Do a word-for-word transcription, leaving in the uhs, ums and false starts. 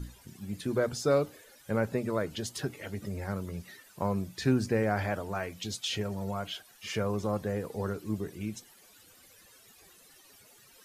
YouTube episode, and I think it like just took everything out of me. On Tuesday, I had to like just chill and watch shows all day, order Uber Eats.